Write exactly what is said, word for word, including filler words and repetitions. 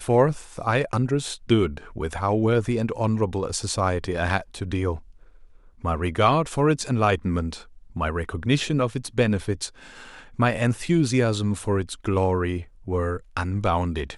Fourth, I understood with how worthy and honorable a society I had to deal. My regard for its enlightenment, my recognition of its benefits, my enthusiasm for its glory were unbounded.